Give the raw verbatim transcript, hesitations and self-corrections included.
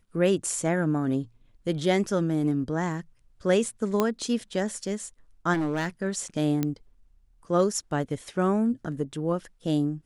great ceremony, the gentleman in black placed the Lord Chief Justice on a lacquer stand, close by the throne of the Dwarf King.